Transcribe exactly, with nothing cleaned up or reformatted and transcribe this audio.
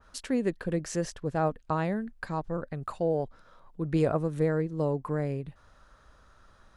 industry that could exist without iron, copper, and coal would be of a very low grade.